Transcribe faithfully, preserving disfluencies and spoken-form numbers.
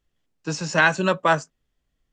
Entonces se hace una pasta.